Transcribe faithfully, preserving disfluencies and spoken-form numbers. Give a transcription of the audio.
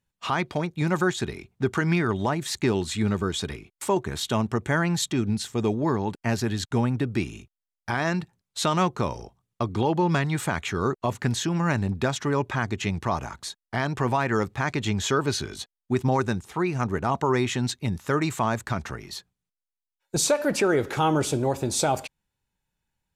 High Point University, the premier life skills university, focused on preparing students for the world as it is going to be. And Sonoco, a global manufacturer of consumer and industrial packaging products and provider of packaging services with more than three hundred operations in thirty-five countries. The Secretary of Commerce in North and South